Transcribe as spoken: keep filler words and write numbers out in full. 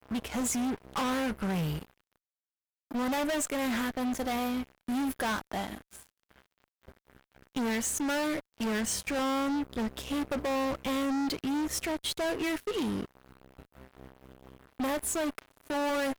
because you are great. Whatever's gonna happen today, you've got this. You're smart, you're strong, you're capable, and you stretched out your feet. That's like four